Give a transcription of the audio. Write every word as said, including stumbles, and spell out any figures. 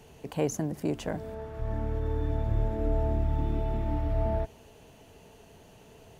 the case in the future.